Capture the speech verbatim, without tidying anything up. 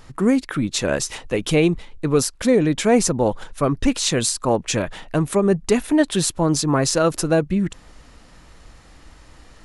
great creatures they came, it was clearly traceable from picture sculpture and from a definite response in myself to their beauty.